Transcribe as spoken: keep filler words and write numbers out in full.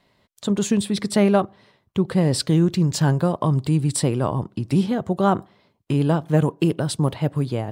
som du synes, vi skal tale om. Du kan skrive dine tanker om det, vi taler om i det her program, eller hvad du ellers måtte have på hjertet.